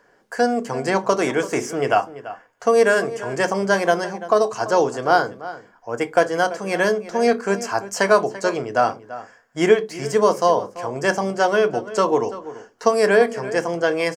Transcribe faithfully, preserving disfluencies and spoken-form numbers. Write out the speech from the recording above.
큰 경제 효과도 이룰 수 있습니다. 통일은 경제 성장이라는 효과도 가져오지만 어디까지나 통일은 통일 그 자체가 목적입니다. 이를 뒤집어서 경제 성장을 목적으로 통일을 경제 성장의